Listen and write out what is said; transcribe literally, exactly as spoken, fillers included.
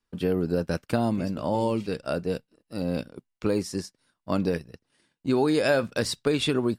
Jerry dot com and all the other uh, places on the internet. We have a special request.